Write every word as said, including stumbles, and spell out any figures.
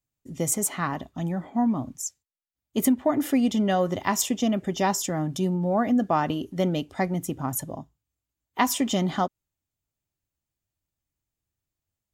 this has had on your hormones. It's important for you to know that estrogen and progesterone do more in the body than make pregnancy possible. Estrogen helps